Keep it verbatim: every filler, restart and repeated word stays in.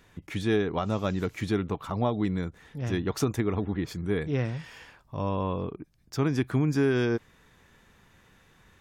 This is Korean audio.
규제 완화가 아니라 규제를 더 강화하고 있는 예. 이제 역선택을 하고 계신데, 예. 어, 저는 이제 그 문제